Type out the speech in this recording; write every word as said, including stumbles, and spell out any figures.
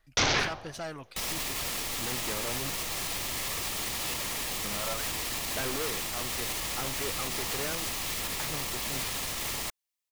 Empezá a pensar en lo que hiciste. Mente, ahora mismo. Ahora mismo. Tal vez, aunque, aunque, aunque crean, aunque